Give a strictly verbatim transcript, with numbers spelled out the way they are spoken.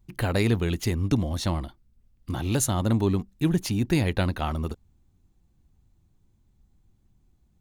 ഈ കടയിലെ വെളിച്ചം എന്ത് മോശമാണ്, നല്ല സാധനം പോലും ഇവിടെ ചീത്തയായിട്ടാണ് കാണുന്നത്.